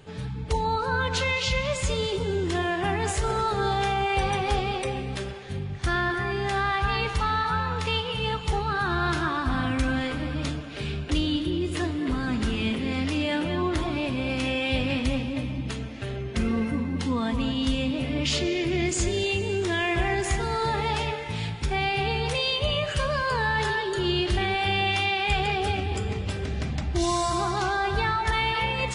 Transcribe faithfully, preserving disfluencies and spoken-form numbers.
我只是心儿碎，开放的花蕊，你怎么也流泪？如果你也是心儿碎，陪你喝一杯。我要美